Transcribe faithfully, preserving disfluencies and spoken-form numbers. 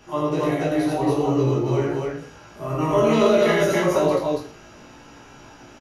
on the cancers all over the world. Uh, not only on the cancers but also